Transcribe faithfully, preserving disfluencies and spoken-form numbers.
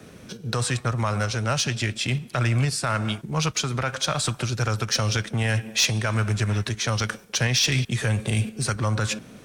dosyć normalne, że nasze dzieci, ale i my sami, może przez brak czasu, którzy teraz do książek nie sięgamy, będziemy do tych książek częściej i chętniej zaglądać.